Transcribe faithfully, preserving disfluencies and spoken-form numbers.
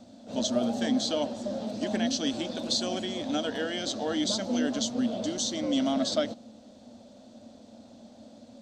or other things. So you can actually heat the facility in other areas, or you simply are just reducing the amount of cycles.